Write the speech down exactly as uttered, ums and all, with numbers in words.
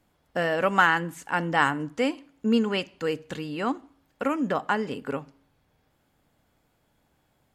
eh, romanzo andante, minuetto e trio, rondò allegro.